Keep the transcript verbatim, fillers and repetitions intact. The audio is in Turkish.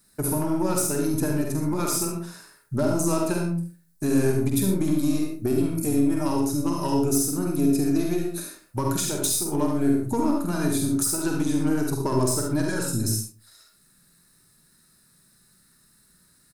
telefonum varsa, internetim varsa ben zaten e, bütün bilgiyi benim elimin altında algısının getirdiği bir bakış açısı olabilir. Bu konu hakkında ne için kısaca bir cümleyle toparlasak ne dersiniz?